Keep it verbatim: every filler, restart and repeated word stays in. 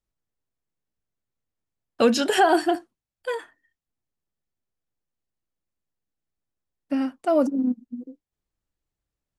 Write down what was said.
我知道。对啊，但我觉得